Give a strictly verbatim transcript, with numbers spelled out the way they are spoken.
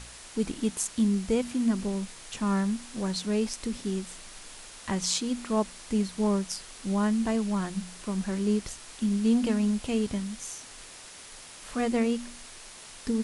with its indefinable charm, was raised to his, as she dropped these words one by one from her lips in lingering cadence. Frederick, to